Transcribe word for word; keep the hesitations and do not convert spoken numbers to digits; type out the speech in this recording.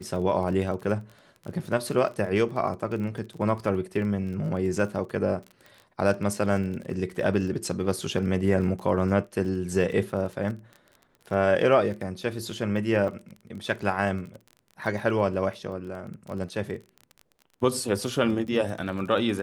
يسوقوا عليها وكده. لكن في نفس الوقت عيوبها اعتقد ممكن تكون اكتر بكتير من مميزاتها وكده. حالات مثلا الاكتئاب اللي بتسببها السوشيال ميديا، المقارنات الزائفة، فاهم؟ فايه رأيك؟ يعني شايف السوشيال ميديا بشكل عام حاجة حلوة ولا وحشة، ولا ولا انت شايف ايه؟ بص، هي السوشيال ميديا انا من رايي